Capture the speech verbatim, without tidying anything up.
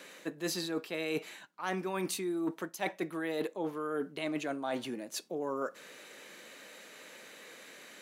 that this is okay. I'm going to protect the grid over damage on my units, or